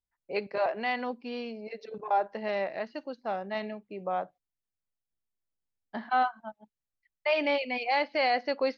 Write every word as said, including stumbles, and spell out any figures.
एक नैनो की ये जो बात है, ऐसे कुछ था, नैनो की बात। हाँ हाँ। नहीं नहीं नहीं, ऐसे ऐसे कोई